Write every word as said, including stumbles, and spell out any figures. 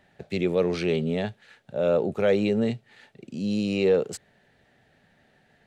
перевооружения Украины. И